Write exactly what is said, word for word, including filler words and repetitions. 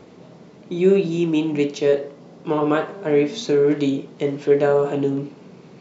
Eu Yee Ming Richard Mohamed Ariff Suradi and Faridah Hanum